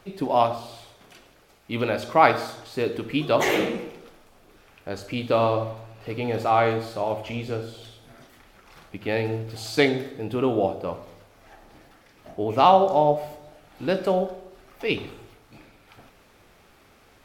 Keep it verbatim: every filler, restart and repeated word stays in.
to us, even as Christ said to Peter, as Peter, taking his eyes off Jesus, began to sink into the water. O thou of little faith,